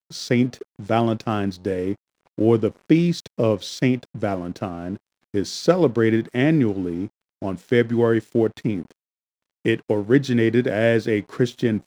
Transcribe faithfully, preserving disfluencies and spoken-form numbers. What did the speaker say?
Saint Valentine's Day, or the Feast of Saint Valentine, is celebrated annually on February fourteenth. It originated as a Christian